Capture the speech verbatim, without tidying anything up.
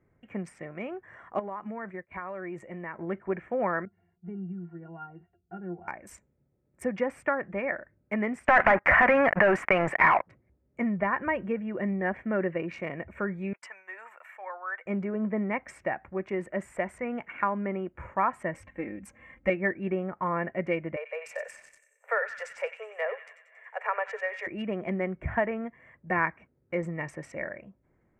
consuming a lot more of your calories in that liquid form than you realized otherwise. So just start there, and then start by cutting those things out. And that might give you enough motivation for you to move forward in doing the next step, which is assessing how many processed foods that you're eating on a day-to-day basis. First, just taking note of how much of those you're eating, and then cutting back as necessary.